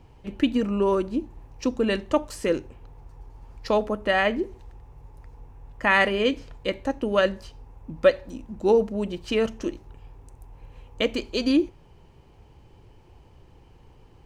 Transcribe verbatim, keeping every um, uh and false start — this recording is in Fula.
pijirlooji cukalel toksel cowpotaji kareji e tatuwalji baɗɗi goobuji ceertuɗi ete iɗi